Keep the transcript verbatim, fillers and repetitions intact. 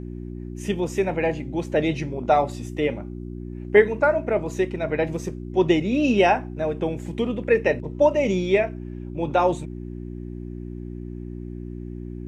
se você, na verdade, gostaria de mudar o sistema? Perguntaram para você que, na verdade, você poderia, né, então o futuro do pretérito, poderia mudar os